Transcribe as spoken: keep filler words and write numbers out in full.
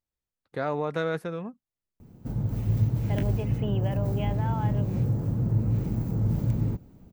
क्या हुआ था वैसे तुम्हें? सर मुझे फीवर हो गया था और